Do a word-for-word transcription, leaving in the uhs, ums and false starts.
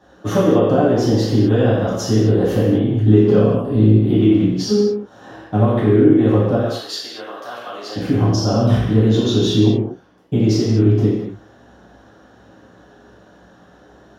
Le choix des repères s'inscrivait à partir de la famille, l'État et, et l'Église. Alors que eux, les repères s'inscrivent davantage par les influenceurs, les réseaux sociaux et les célébrités.